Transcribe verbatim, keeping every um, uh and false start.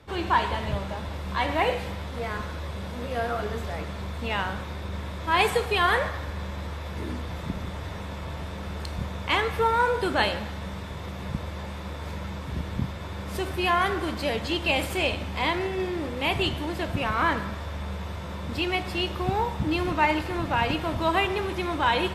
कोई फायदा नहीं होगा। आई राइट? या वी आर ऑलवेज राइट। या हाय Sufiyan, I am from Dubai. Sufiyan Gujjar जी कैसे? एम मैं ठीक हूँ सुफियान जी, मैं ठीक हूँ। न्यू मोबाइल की मुबारक हो। गौहर ने मुझे मुबारक